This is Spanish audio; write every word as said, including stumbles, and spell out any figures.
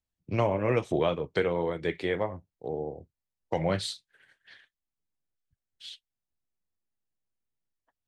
No, no lo he jugado, pero ¿de qué va? ¿O cómo es?